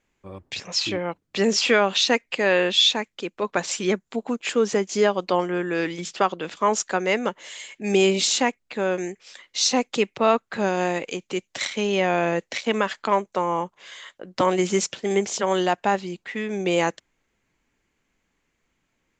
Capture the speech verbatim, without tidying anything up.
Euh, Bien et- sûr, bien sûr, chaque, euh, chaque époque, parce qu'il y a beaucoup de choses à dire dans le, le- l'histoire de France quand même, mais chaque, euh, chaque époque euh, était très, euh, très marquante dans, dans les esprits, même si on ne l'a pas vécu, mais à